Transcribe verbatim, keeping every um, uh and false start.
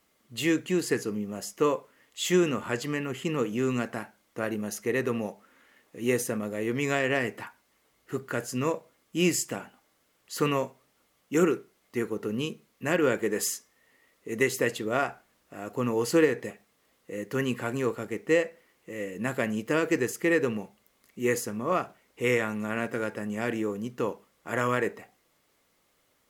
じゅうきゅう節を見ますと、週の初めの日の夕方とありますけれども、イエス様がよみがえられた復活のイースターのその夜ということになるわけです。弟子たちはこの恐れて戸に鍵をかけて中にいたわけですけれども、イエス様は平安があなた方にあるようにと現れて、